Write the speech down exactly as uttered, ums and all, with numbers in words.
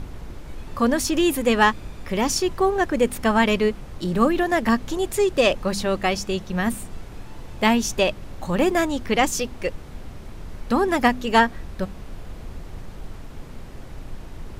このシリーズではクラシック音楽で使われるいろいろな楽器についてご紹介していきます。題してこれ何クラシック。どんな楽器がど